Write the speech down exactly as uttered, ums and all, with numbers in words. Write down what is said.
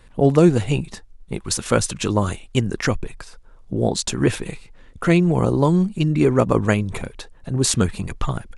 Although the heat, it was the first of July in the tropics, was terrific, Crane wore a long India rubber raincoat and was smoking a pipe.